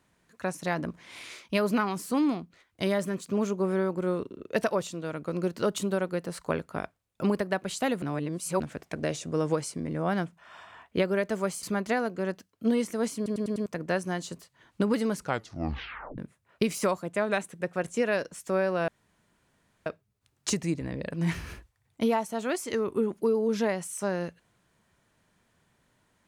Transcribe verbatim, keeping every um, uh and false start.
как раз рядом. Я узнала сумму, и я, значит, мужу говорю, я говорю, это очень дорого. Он говорит, очень дорого, это сколько? Мы тогда посчитали в восемь миллионов, это тогда еще было восемь миллионов. Я говорю, это восемь. Смотрела, говорит, ну, если восемь, тогда, значит, ну, будем искать. И все, хотя у нас тогда квартира стоила четыре, наверное. Я сажусь и уже с